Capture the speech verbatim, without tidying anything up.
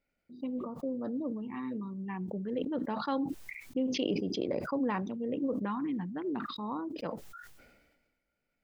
xem có tư vấn được với ai mà làm cùng cái lĩnh vực đó không. Nhưng chị thì chị lại không làm trong cái lĩnh vực đó nên là rất là khó, kiểu